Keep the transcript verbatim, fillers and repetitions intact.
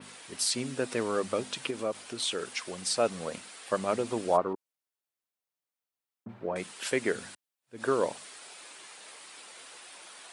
It seemed that they were about to give up the search when suddenly, from out of the water, white figure, the girl.